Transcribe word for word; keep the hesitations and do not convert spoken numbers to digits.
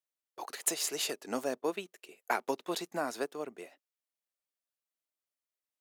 Pokud chceš slyšet nové povídky a podpořit nás ve tvorbě,